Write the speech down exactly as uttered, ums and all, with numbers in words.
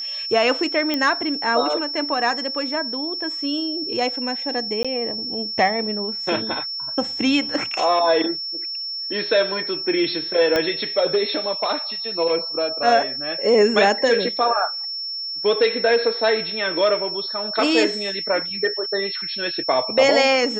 E aí eu fui terminar a, prim- a última temporada depois de adulta, assim, e aí foi uma choradeira, um término, assim, sofrido. Ai, isso é muito triste, sério. A gente pa- deixa uma parte de nós para Ah, trás, né? Mas deixa eu te exatamente. falar, vou ter que dar essa saidinha agora, vou buscar um cafezinho Isso, ali para mim e depois a gente continua esse papo, tá bom? beleza.